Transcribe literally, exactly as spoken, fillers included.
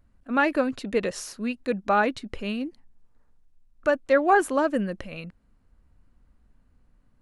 Am I going to bid a sweet goodbye to pain? But there was love in the pain.